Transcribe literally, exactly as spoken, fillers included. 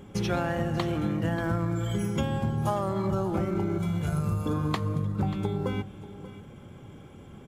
Driving down on the window.